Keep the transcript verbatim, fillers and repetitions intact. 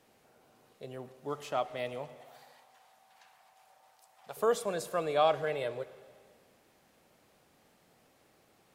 in your workshop manual. The first one is from the Ad Horiniem, which